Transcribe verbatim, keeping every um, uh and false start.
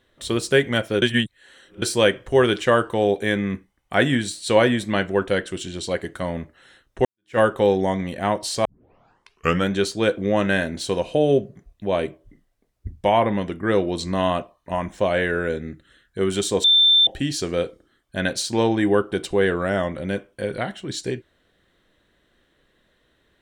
So the steak method is you just like pour the charcoal in. I used, so I used my Vortex, which is just like a cone. Pour the charcoal along the outside and then just lit one end. So the whole like bottom of the grill was not on fire, and it was just a small piece of it, and it slowly worked its way around, and it, it actually stayed.